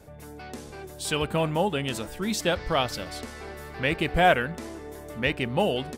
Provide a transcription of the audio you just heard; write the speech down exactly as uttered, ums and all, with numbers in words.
Silicone molding is a three-step process. Make a pattern, make a mold,